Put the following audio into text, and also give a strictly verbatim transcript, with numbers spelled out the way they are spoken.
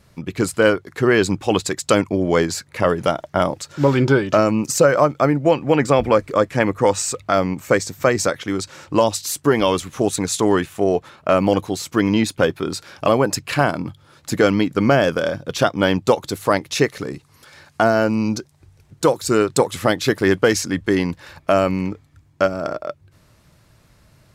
because their careers in politics don't always carry that out. Well, indeed. Um, so, I, I mean, one one example I, I came across um, face-to-face, actually, was last spring I was reporting a story for uh, Monocle's spring newspapers, and I went to Cannes to go and meet the mayor there, a chap named Doctor Frank Chickley. And Doctor Doctor Frank Chickley had basically been... Um, uh,